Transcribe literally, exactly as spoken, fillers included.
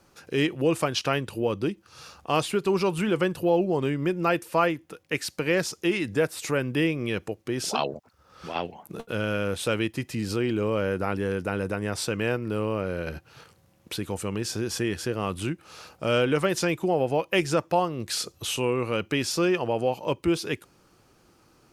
et Wolfenstein trois D. Ensuite, aujourd'hui, le vingt-trois août, on a eu Midnight Fight Express et Death Stranding pour P C. Wow! Wow. Euh, ça avait été teasé là, dans, le, dans la dernière semaine. Là, euh, c'est confirmé, c'est, c'est, c'est rendu. Euh, le vingt-cinq août, on va voir Exapunks sur P C. On va voir Opus